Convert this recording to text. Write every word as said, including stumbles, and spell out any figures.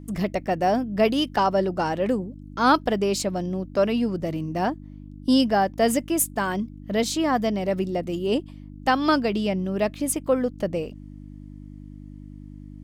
ಘಟಕದ ಗಡಿ ಕಾವಲುಗಾರರು ಆ ಪ್ರದೇಶವನ್ನು ತೊರೆಯುವುದರಿಂದ, ಈಗ ತಜಿಕಿಸ್ತಾನ್ ರಶಿಯಾದ ನೆರವಿಲ್ಲದೆಯೇ ತಮ್ಮ ಗಡಿಯನ್ನು ರಕ್ಷಿಸಿಕೊಳ್ಳುತ್ತದೆ.